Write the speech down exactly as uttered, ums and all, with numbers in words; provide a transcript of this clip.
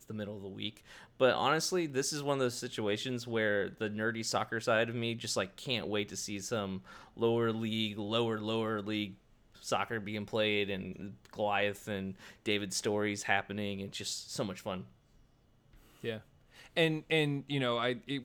it's the middle of the week. But honestly, this is one of those situations where the nerdy soccer side of me just like can't wait to see some lower league, lower, lower league soccer being played and Goliath and David stories happening. It's just so much fun. Yeah. And, and you know, I it,